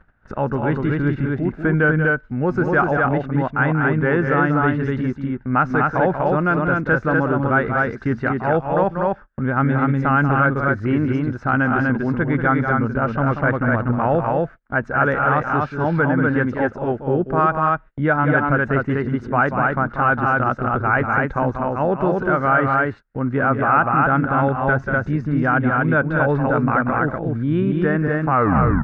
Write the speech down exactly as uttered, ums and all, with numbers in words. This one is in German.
das Auto richtig, richtig gut finde, muss es ja auch nicht nur ein Modell sein, welches die Masse kauft, sondern das Tesla Model drei existiert ja auch noch. Und wir haben ja in den Zahlen bereits gesehen, dass die Zahlen ein bisschen runtergegangen sind. Und da schauen wir gleich nochmal drauf. Als allererstes schauen wir nämlich jetzt auf Europa. Hier haben wir tatsächlich im zweiten Quartal bis dato dreizehntausend Autos erreicht. Und wir erwarten dann auch, dass in diesem Jahr die hunderttausender Marke auf jeden Fall